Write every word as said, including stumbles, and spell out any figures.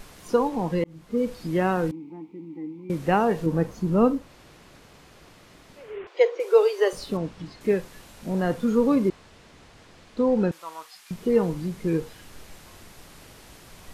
sans en réalité qui a une vingtaine d'années d'âge au maximum. Catégorisation, puisque on a toujours eu des taux, même dans l'Antiquité, on dit que